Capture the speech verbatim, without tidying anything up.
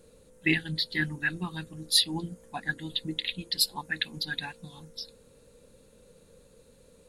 Während der Novemberrevolution war er dort Mitglied des Arbeiter- und Soldatenrats.